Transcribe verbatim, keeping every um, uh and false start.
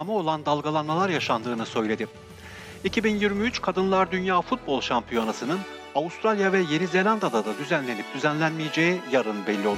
ama olan dalgalanmalar yaşandığını söyledi. iki bin yirmi üç Kadınlar Dünya Futbol Şampiyonası'nın Avustralya ve Yeni Zelanda'da da düzenlenip düzenlenmeyeceği yarın belli olacak.